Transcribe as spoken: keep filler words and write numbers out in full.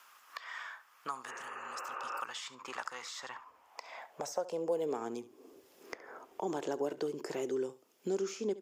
Non vedrò la nostra piccola scintilla crescere, ma so che è in buone mani. Omar la guardò incredulo, non riuscì neppure